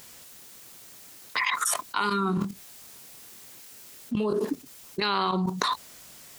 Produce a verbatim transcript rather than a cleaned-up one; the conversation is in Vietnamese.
Ờ. Một, ờ